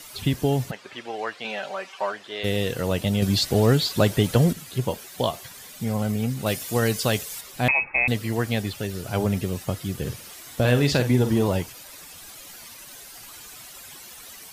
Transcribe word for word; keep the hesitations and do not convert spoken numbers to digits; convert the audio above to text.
people, like the people working at like Target or like any of these stores, like they don't give a fuck. You know what I mean? Like where it's like, I, if you're working at these places, I wouldn't give a fuck either. But at least at B W, like,